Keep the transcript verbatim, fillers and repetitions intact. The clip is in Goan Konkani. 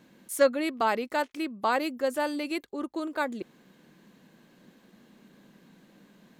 सगळी बारिकातली बारीक गजाल लेगीत उरकून काडली.